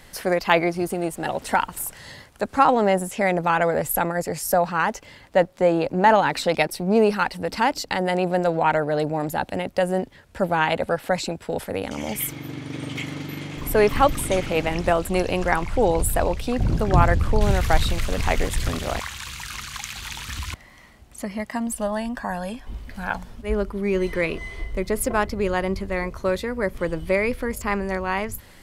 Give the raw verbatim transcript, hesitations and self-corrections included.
for the tigers using these metal troughs. The problem is, is here in Nevada where the summers are so hot that the metal actually gets really hot to the touch, and then even the water really warms up and it doesn't provide a refreshing pool for the animals. So we've helped Safe Haven build new in-ground pools that will keep the water cool and refreshing for the tigers to enjoy. So here comes Lily and Carly. Wow, they look really great. They're just about to be let into their enclosure where for the very first time in their lives,